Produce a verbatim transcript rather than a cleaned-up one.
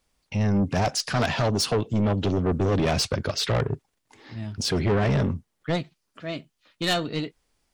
And that's kind of how this whole email deliverability aspect got started. Yeah. And so here I am. Great, great. You know, it,